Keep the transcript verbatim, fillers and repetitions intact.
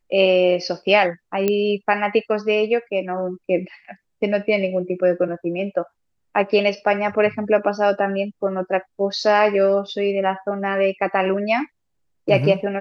eh, social. Hay fanáticos de ello que no, que, que no tienen ningún tipo de conocimiento. Aquí en España, por ejemplo, ha pasado también con otra cosa. Yo soy de la zona de Cataluña y aquí Ujú. hace unos